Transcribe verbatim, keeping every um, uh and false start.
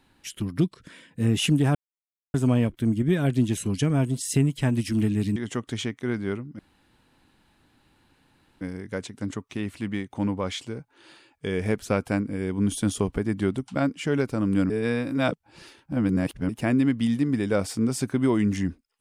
oluşturduk. E, şimdi her zaman yaptığım gibi Erdinç'e soracağım. Erdinç, seni kendi cümlelerin. Çok teşekkür ediyorum. E, gerçekten çok keyifli bir konu başlığı. E, hep zaten e, bunun üstüne sohbet ediyorduk. Ben şöyle tanımlıyorum. E, ne, ne, kendimi bildim bileli aslında sıkı bir oyuncuyum.